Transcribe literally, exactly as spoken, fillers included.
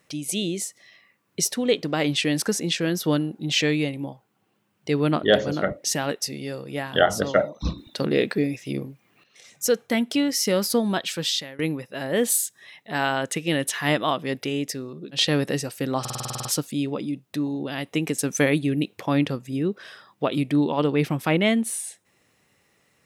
disease, it's too late to buy insurance because insurance won't insure you anymore. They will not, yes, they will not right. sell it to you. Yeah, yeah so that's right. Totally agree with you. So thank you so, so much for sharing with us, uh, taking the time out of your day to share with us your philosophy, what you do. I think it's a very unique point of view, what you do all the way from finance.